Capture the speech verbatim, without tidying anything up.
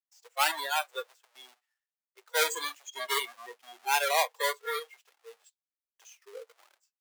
define the odds that this would be a close and interesting game, making it not at all close or interesting. They just destroy the Hornets.